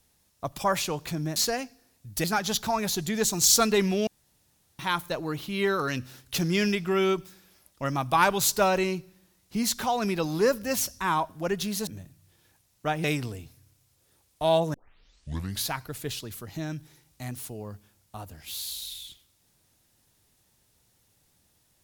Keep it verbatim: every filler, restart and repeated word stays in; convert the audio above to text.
A partial commitment. Say, he's not just calling us to do this on Sunday morning, half that we're here or in community group or in my Bible study. He's calling me to live this out. What did Jesus mean? Right? Daily. All in. Living sacrificially for him and for others.